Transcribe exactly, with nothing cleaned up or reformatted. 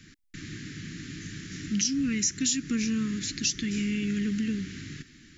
джой скажи пожалуйста что я ее люблю